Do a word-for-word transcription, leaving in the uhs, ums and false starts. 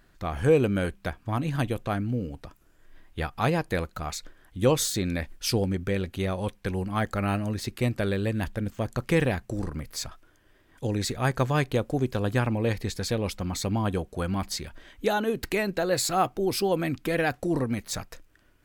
tai hölmöyttä, vaan ihan jotain muuta. Ja ajatelkaas, jos sinne Suomi-Belgia-otteluun aikanaan olisi kentälle lennähtänyt vaikka Keräkurmitsa. Olisi aika vaikea kuvitella Jarmo Lehtistä selostamassa maajoukkuematsia. Ja nyt kentälle saapuu Suomen Keräkurmitsat.